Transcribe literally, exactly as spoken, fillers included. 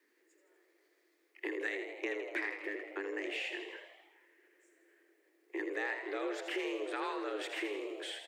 and they impacted a nation. And that those kings, all those kings,